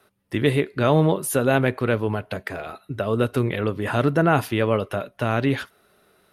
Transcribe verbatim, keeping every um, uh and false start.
ތިބެހި ޤައުމު ސަލާމަތްކުރެވުމަށްޓަކައި ދައުލަތުން އެޅުވި ހަރުދަނާ ފިޔަވަޅުތައް ތާރީޚު